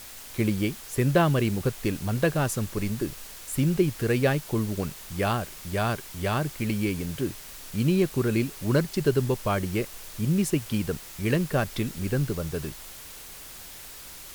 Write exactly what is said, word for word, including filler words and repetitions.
கிளியே செந்தாமரை முகத்தில் மந்தகாசம் புரிந்து சிந்தை திரையாய்க் கொள்வோன் யார் யார் யார் கிளியே என்று இனிய குரலில் உணர்ச்சி ததும்பப் பாடிய இன்னிசைக் கீதம் இளங்காற்றில் மிதந்து வந்தது.